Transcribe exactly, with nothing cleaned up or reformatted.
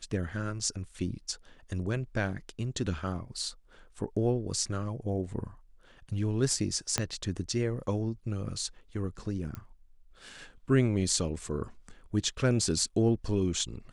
their hands and feet, and went back into the house, for all was now over. And Ulysses said to the dear old nurse Euryclea, "Bring me sulphur, which cleanses all pollution,